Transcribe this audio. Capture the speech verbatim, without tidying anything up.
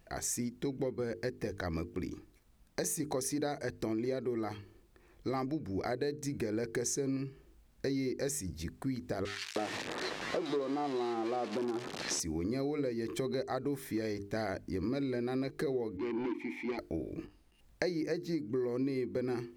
asi togbɔ be ete kame kpli. Esi kɔsiɖa etɔ̃lia ɖo la, lã bubu aɖe di ge le kese nu eye esi dzi kui ta la, egblɔ na lã la bena si wònye wole ye tsɔ ge aɖo fiae ta yemele naneke wɔ ge nɛ fifia o. Eyi edzi gblɔ nɛ bena